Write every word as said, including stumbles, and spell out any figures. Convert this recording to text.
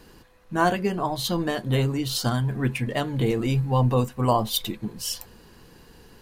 Madigan also met Daly's son, Richard M. Daly, while both were law students.